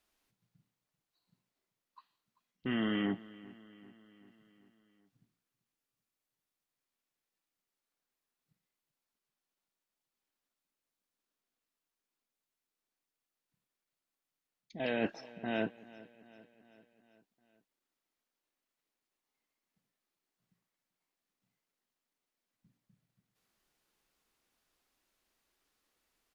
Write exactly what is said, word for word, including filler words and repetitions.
Hmm. Evet, evet.